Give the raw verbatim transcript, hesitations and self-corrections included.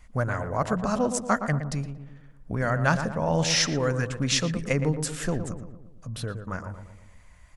When our water bottles are empty, we are not at all sure that we shall be able to fill them, observed Mao.